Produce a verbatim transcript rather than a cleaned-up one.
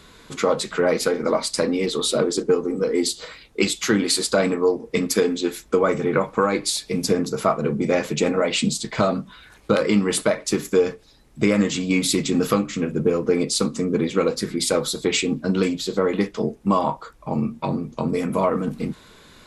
tried to create over the last ten years or so is a building that is is truly sustainable in terms of the way that it operates, in terms of the fact that it'll be there for generations to come. But in respect of the the energy usage and the function of the building, it's something that is relatively self-sufficient and leaves a very little mark on on, on the environment.